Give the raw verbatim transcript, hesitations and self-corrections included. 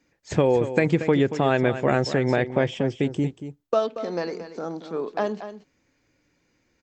So, so thank you for your time and for answering my questions, Vicky. Welcome, Alessandro. And